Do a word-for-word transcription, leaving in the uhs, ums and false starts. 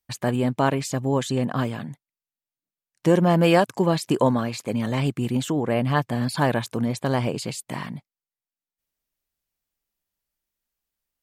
vastavien parissa vuosien ajan. Törmäämme jatkuvasti omaisten ja lähipiirin suureen hätään sairastuneesta läheisestään.